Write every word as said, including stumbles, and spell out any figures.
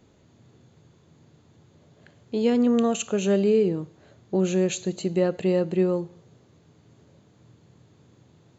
я немножко жалею уже что тебя приобрел